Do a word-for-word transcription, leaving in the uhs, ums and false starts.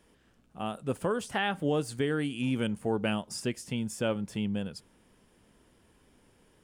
Uh, the first half was very even for about sixteen, seventeen minutes.